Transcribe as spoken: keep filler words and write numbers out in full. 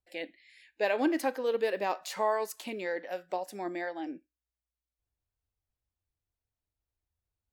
But I wanted to talk a little bit about Charles Kinnaird of Baltimore, Maryland.